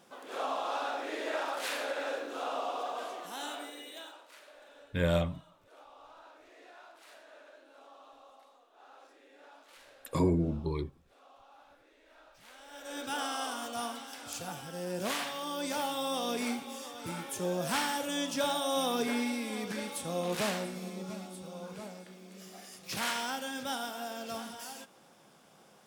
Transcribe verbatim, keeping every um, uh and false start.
Ja. Oh boy. شهر رویایی بی تو هر جایی بی تو بایی کربلا